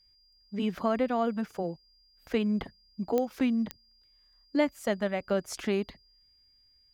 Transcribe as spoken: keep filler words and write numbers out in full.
We've heard it all before. Find, go find. Let's set the record straight.